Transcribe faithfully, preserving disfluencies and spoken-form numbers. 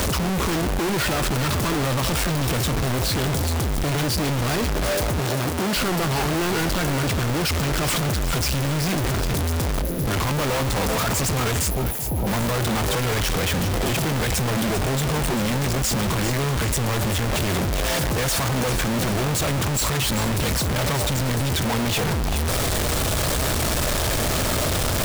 Fluchen, ohne schlafende Nachbarn oder wache Vermieter zu provozieren. Und ganz nebenbei, wenn so ein unscheinbarer Online-Eintrag manchmal mehr Sprengkraft hat als jede Visitenkarte. Willkommen bei Law Praxisnah Rechtsbuch. Anwalt und aktuelle Rechtsprechung. Ich bin Rechtsanwalt Igor Posikow und neben mir sitzt mein Kollege Rechtsanwalt Michael Kehle. Er ist Fachanwalt für Miet- und Wohnungseigentumsrecht und Experte auf diesem Gebiet. Moin Michael.